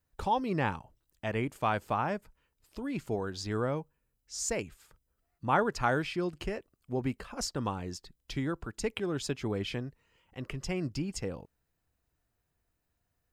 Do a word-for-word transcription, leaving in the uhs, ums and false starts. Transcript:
Call me now at eight five five, three four zero, SAFE. My Retire Shield kit will be customized to your particular situation and contain detailed